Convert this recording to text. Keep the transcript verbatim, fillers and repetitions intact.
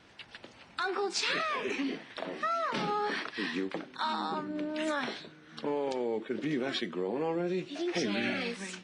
Uncle Jack! Oh. Hey, you. Um. Oh, could it be you've actually grown already? Hey,